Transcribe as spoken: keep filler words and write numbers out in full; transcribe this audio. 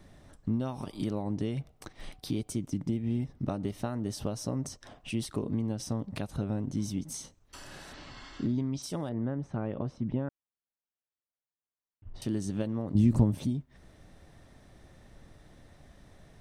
nord-irlandais qui était du début bah, des fins des soixante jusqu'au dix-neuf cent quatre-vingt-dix-huit. L'émission elle-même s'arrête aussi bien sur les événements du conflit